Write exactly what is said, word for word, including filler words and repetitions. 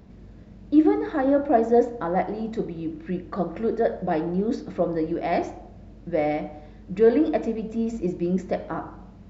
even higher prices are likely to be precluded by news from the U S where drilling activities is being stepped up